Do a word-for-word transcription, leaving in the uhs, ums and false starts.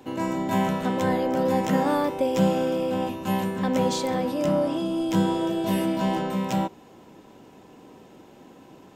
हमारी मुलाकातें हमेशा यूं ही